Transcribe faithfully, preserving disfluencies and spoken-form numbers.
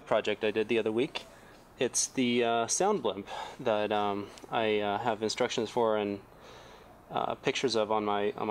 project I did the other week. It's the uh, sound blimp that um, I uh, have instructions for and uh, pictures of on my on my